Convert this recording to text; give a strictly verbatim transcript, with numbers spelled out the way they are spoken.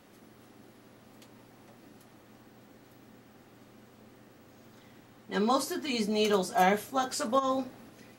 Now most of these needles are flexible,